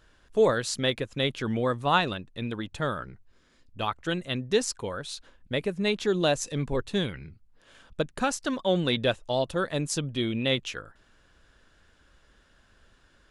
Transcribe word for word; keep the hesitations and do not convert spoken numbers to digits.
Force maketh nature more violent in the return. Doctrine and discourse maketh nature less importune. But custom only doth alter and subdue nature.